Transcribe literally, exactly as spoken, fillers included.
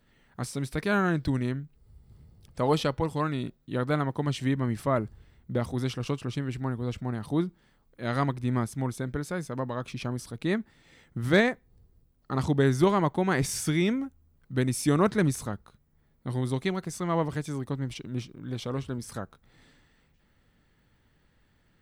אז אתה מסתכל על הנתונים, אתה רואה שהפועל חולון היא ירדה למקום השביעי במפעל, באחוזי שלשות שלושים ושמונה נקודה שמונה אחוז, הערה מקדימה, small sample size, סבבה, רק שישה משחקים, ואנחנו באזור המקום ה-עשרים בניסיונות למשחק. אנחנו זורקים רק עשרים וארבע וחצי זריקות לשלוש למשחק.